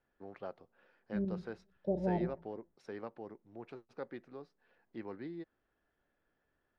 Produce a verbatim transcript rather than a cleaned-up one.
un rato. Mm, Entonces qué se iba raro. por, se iba por muchos capítulos y volvía